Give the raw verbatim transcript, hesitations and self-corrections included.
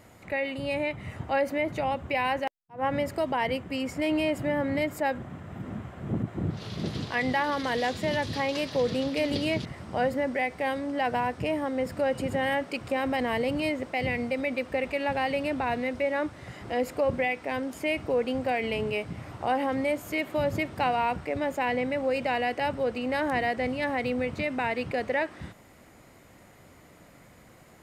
कर लिए हैं और इसमें चॉप प्याज, अब हम इसको बारीक पीस लेंगे। इसमें हमने सब अंडा हम अलग से रखाएंगे कोटिंग के लिए और इसमें ब्रेड क्रम्ब लगा के हम इसको अच्छी तरह टिक्कियाँ बना लेंगे। पहले अंडे में डिप करके लगा लेंगे, बाद में फिर हम इसको ब्रेड क्रम्ब से कोटिंग कर लेंगे। और हमने सिर्फ़ और सिर्फ कबाब के मसाले में वही डाला था, पुदीना, हरा धनिया, हरी मिर्चें, बारीक अदरक